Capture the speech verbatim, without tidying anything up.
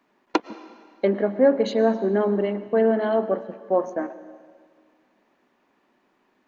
El trofeo que lleva su nombre fue donado por su esposa.